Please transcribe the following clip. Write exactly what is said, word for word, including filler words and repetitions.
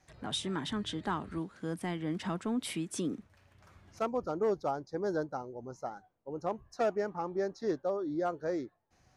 老师马上指导如何在人潮中取景。三不转路转，前面人挡我们闪，我们从侧边、旁边去都一样可以